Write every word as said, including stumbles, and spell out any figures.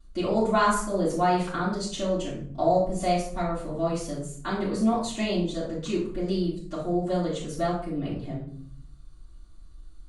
The old rascal, his wife, and his children all possessed powerful voices, and it was not strange that the Duke believed the whole village was welcoming him.